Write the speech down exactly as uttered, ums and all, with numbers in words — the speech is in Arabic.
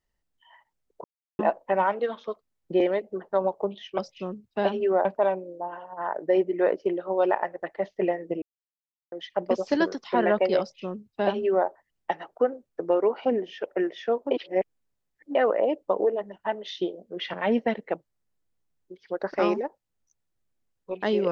لا كان عندي نشاط جامد، بس ما كنتش م- اصلا فعلا. ايوه مثلا زي دلوقتي اللي هو لا انا بكسل انزل، مش حابه اروح كسلة في في المكان تتحركي ده. اصلا فعلا. ايوه انا كنت بروح الش- الشغل، في اوقات بقول انا همشي مش عايزه اركب، مش اه. متخيله. كنت ايوه.